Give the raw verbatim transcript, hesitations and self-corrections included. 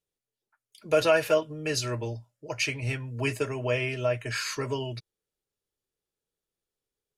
But I felt miserable, watching him wither away like a shriveled